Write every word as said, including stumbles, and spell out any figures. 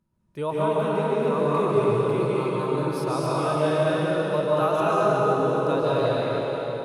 त्योहार के दिन गाँव के घरों के आंगन साफ किया जाए और ताज़ा गोबर पोता जाए।